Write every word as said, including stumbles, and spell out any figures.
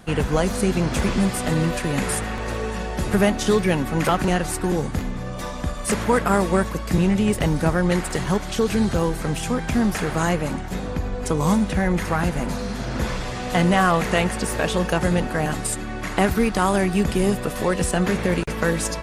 need of life-saving treatments and nutrients. Prevent children from dropping out of school. Support our work with communities and governments to help children go from short-term surviving to long-term thriving. And now, thanks to special government grants, every dollar you give before December thirty-first